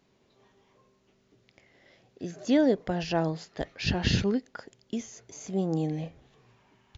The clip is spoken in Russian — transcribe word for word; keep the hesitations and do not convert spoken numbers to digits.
сделай пожалуйста шашлык из свинины